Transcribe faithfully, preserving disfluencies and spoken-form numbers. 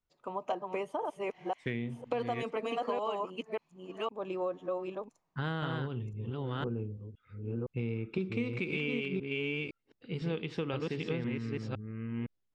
como tal pesas, eh, Sí, pero también eh, practicó voleibol, voleibol, lo vi, lo- ah, voleibol, ah, voleibol. Eh, ¿qué, qué, qué, eh, eh, eso, eso lo haces en,